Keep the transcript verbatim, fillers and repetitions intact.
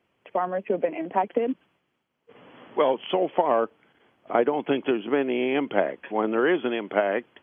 farmers who have been impacted? Well, so far, I don't think there's been any impact. When there is an impact,